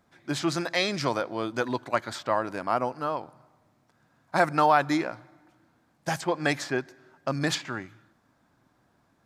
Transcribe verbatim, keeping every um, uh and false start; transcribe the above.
This was an angel that, was, that looked like a star to them. I don't know. I have no idea. That's what makes it a mystery.